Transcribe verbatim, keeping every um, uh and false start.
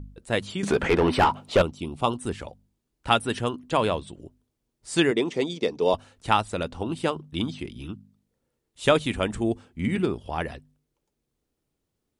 在妻子陪同下向警方自首。他自称赵耀祖，次日凌晨一点多掐死了同乡林雪莹。消息传出，舆论哗然。